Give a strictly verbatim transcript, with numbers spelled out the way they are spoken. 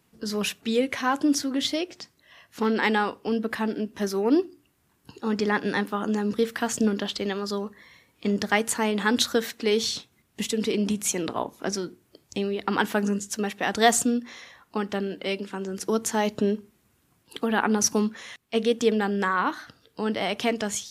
so Spielkarten zugeschickt von einer unbekannten Person. Und die landen einfach in seinem Briefkasten und da stehen immer so in drei Zeilen handschriftlich bestimmte Indizien drauf. Also irgendwie am Anfang sind es zum Beispiel Adressen und dann irgendwann sind es Uhrzeiten oder andersrum. Er geht dem dann nach und er erkennt, dass